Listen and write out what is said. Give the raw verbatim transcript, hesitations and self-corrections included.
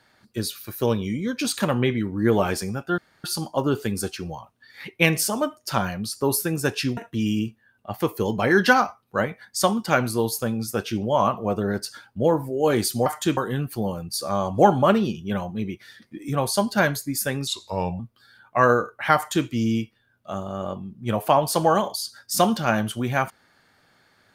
is fulfilling you. You're just kind of maybe realizing that there are some other things that you want. And some of the times, those things that you be uh, fulfilled by your job, right? Sometimes those things that you want, whether it's more voice, more to more influence, uh, more money, you know, maybe, you know, sometimes these things um, are have to be, um, you know, found somewhere else. Sometimes we have